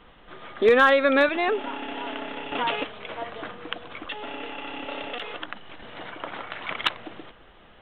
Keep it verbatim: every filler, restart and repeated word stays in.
You're not even moving him?